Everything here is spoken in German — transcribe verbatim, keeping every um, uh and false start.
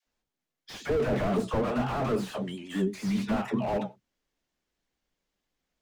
Später gab es dort eine Adelsfamilie, die sich nach dem Ort